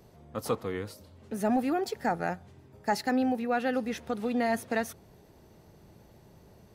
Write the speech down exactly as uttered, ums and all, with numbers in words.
A co to jest? Zamówiłam ci kawę. Kaśka mi mówiła, że lubisz podwójne espresso.